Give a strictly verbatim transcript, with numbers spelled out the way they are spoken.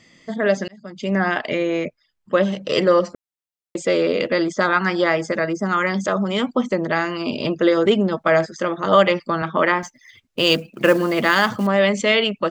las relaciones con China, eh, pues eh, los que se realizaban allá y se realizan ahora en Estados Unidos, pues tendrán eh, empleo digno para sus trabajadores, con las horas eh, remuneradas como deben ser y pues